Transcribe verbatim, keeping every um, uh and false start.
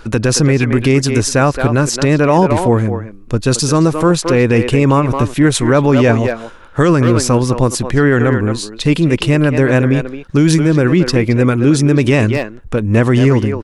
The decimated brigades of the South could not stand at all before him, but just as on the first day they came on with the fierce rebel yell, hurling themselves upon superior numbers, taking the cannon of their enemy, losing them and retaking them and losing them again, but never yielding.